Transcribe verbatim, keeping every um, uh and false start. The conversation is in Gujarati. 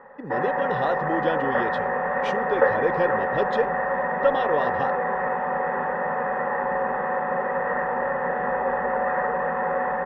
મને પણ હાથ મોજા જોઈએ છે. શું તે ખરેખર મફત છે? તમારો આભાર.